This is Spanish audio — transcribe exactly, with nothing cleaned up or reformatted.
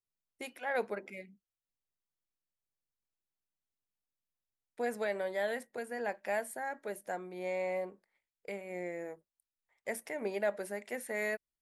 Sí, claro, porque, pues bueno, ya después de la casa, pues también, eh, es que mira, pues hay que ser